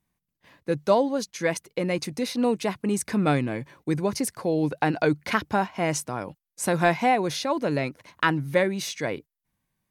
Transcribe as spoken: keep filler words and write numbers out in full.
The doll was dressed in a traditional Japanese kimono with what is called an okappa hairstyle, so her hair was shoulder length and very straight.